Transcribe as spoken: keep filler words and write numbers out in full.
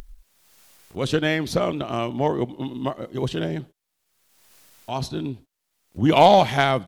What's your name, son? Uh, More, what's your name? Austin. We all have